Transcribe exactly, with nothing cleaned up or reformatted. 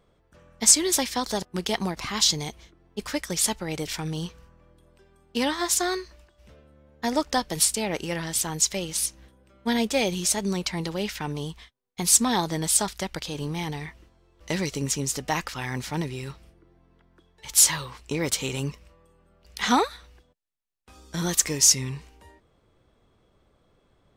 As soon as I felt that I would get more passionate, he quickly separated from me. "Iroha-san?" I looked up and stared at Iroha-san's face. When I did, he suddenly turned away from me and smiled in a self-deprecating manner. "Everything seems to backfire in front of you. It's so irritating." "Huh?" "Let's go soon."